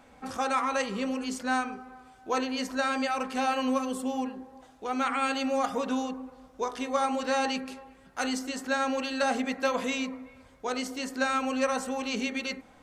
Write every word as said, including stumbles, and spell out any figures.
أدخل عليهم الإسلام، وللإسلام أركان وأصول ومعالم وحدود، وقوام ذلك الاستسلام لله بالتوحيد والاستسلام لرسوله بالاتباع